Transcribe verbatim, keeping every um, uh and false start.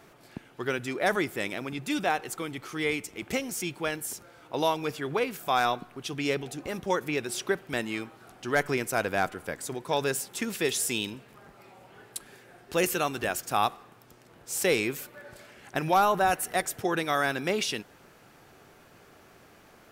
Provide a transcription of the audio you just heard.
We're going to do everything. And when you do that, it's going to create a ping sequence along with your WAV file, which you'll be able to import via the script menu directly inside of After Effects. So we'll call this two fish scene, place it on the desktop, save, and while that's exporting our animation,